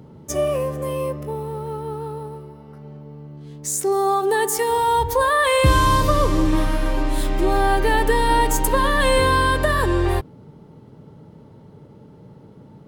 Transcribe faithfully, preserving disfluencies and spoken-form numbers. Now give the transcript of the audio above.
Дивний Бог, словно теплая волна, благодать Твоя.